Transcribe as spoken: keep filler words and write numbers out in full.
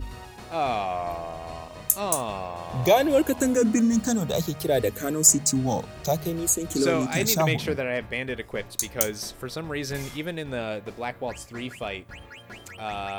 Ganuwar katangar birnin Kano da ake kira da Kano City Wall ta kai nisan kilomita So I need to make sure that I have bandit equipped because for some reason, even in the, the Black Waltz three fight, uh,